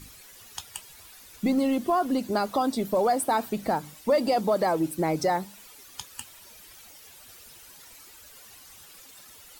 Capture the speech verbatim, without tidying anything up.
Benin Republic na country for West Africa wey get border with Niger.